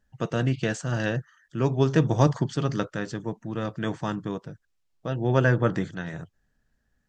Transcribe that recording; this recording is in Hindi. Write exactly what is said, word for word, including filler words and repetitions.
पता नहीं कैसा है। लोग बोलते हैं बहुत खूबसूरत लगता है जब वो पूरा अपने उफान पे होता है। पर वो वाला एक बार देखना है यार।